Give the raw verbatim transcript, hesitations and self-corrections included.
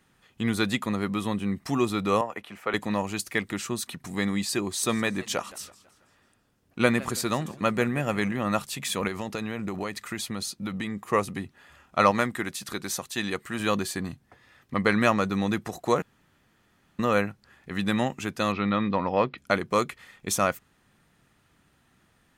Il nous a dit qu'on avait besoin d'une poule aux œufs d'or et qu'il fallait qu'on enregistre quelque chose qui pouvait nous hisser au sommet des charts. L'année précédente, ma belle-mère avait lu un article sur les ventes annuelles de White Christmas de Bing Crosby, alors même que le titre était sorti il y a plusieurs décennies. Ma belle-mère m'a demandé pourquoi Noël. Évidemment, j'étais un jeune homme dans le rock à l'époque et ça rêve.